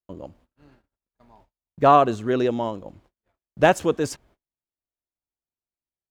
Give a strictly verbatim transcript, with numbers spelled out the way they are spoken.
among them. God is really among them. That's what this